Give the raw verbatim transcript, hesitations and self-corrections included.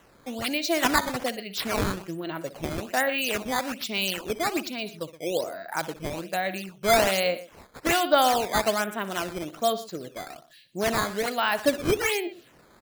When it changed, I'm not gonna say that it changed when I became thirty. It probably changed. It probably changed before I became thirty, but still, though, like around the time when I was getting close to it, though, when I realized, because even